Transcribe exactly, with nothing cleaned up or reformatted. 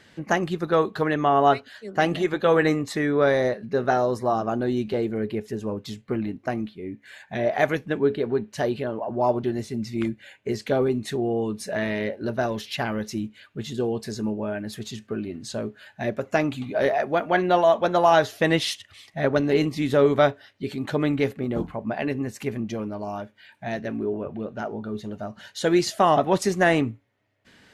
Thank you for go, coming in, Marla. Thank you, Thank you for going into uh, the Vels live. I know you gave her a gift as well, which is brilliant. Thank you. Uh, everything that we're, we're taking while we're doing this interview is going towards uh, Lavelle's charity, which is autism awareness, which is brilliant. So, uh, but thank you. Uh, when, when the when the live's finished, uh, when the interview's over, you can come and give me, no problem. Anything that's given during the live, uh, then we'll, we'll that will go to Lavelle. So he's five. What's his name?